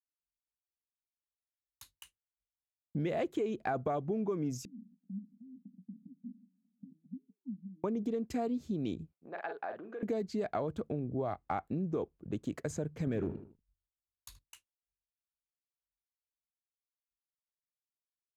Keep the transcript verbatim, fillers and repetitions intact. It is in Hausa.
Me ake yi a Babungo Museum? Wani gidan tarihi ne na al'adun gargajiya a wata unguwa a Ndop da ke ƙasar Cameroon.